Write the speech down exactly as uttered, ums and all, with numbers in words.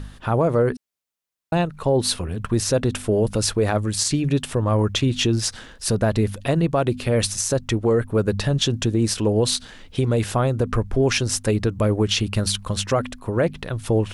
However, plan calls for it, we set it forth as we have received it from our teachers, so that if anybody cares to set to work with attention to these laws, he may find the proportions stated by which he can construct correct and faultless